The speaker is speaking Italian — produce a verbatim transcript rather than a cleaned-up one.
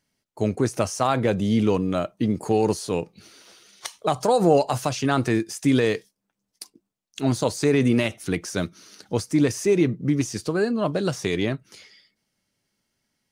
con questa saga di Elon in corso, la trovo affascinante, stile, non so, serie di Netflix o stile serie B B C. Sto vedendo una bella serie